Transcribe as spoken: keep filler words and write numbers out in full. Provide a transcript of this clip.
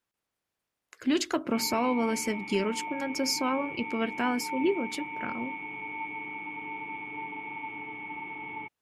Ключка просовувалася в дірочку над засовом і поверталась вліво чи вправо.